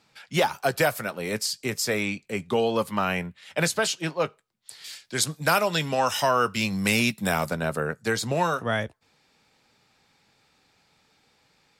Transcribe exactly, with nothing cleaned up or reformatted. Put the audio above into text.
Yeah, uh, definitely. It's it's a a goal of mine, and especially look. There's not only more horror being made now than ever. There's more. Right.